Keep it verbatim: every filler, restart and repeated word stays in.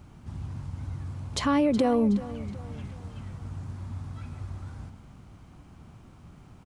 Tire dome.